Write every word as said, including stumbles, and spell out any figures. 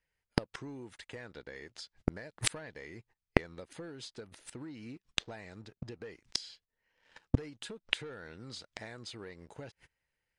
Approved candidates met Friday in the first of three planned debates. They took turns answering questions.